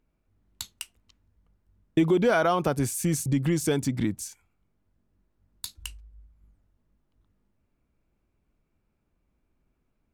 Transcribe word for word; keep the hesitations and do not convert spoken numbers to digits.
e go dey around thirty-six degrees centigrade.